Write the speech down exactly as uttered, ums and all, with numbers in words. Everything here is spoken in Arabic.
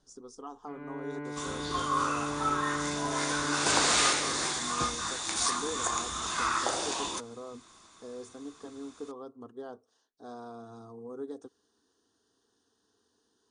بس بصراحة حاول إن هو يهدى شوية كده ويدور على حل. آه كان معانا برضه يعني كانت الليلة كانت كانت سكة الطيران. آه استنيت كام يوم كده لغاية ما رجعت. آه ورجعت